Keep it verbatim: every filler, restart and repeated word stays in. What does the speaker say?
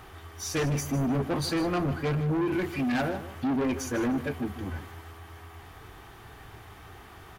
Se distinguió por ser una mujer muy refinada y de excelente cultura.